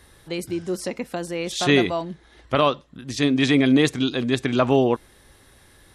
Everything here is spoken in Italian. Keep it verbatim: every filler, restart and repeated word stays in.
Des di dusse che fase sì, bon. Però disegna il nostro lavoro.